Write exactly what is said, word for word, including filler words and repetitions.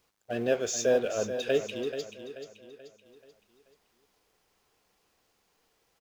I never said I'd take it.